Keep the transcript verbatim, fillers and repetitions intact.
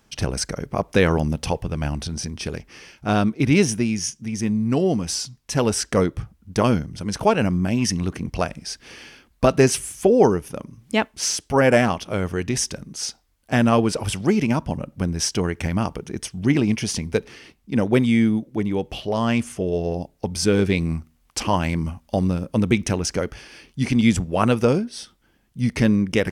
telescope up there on the top of the mountains in Chile. Um, it is these these enormous telescope domes. I mean, it's quite an amazing looking place. But there's four of them yep. spread out over a distance. And I was I was reading up on it when this story came up. It, it's really interesting that, you know, when you when you apply for observing time on the on the big telescope, you can use one of those. You can get a